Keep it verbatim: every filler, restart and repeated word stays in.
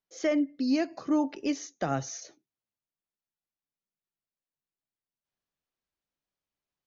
Wessen Bierkrug ist das?